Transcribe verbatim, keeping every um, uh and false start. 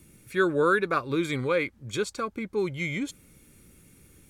If you're worried about losing weight, just tell people you used to.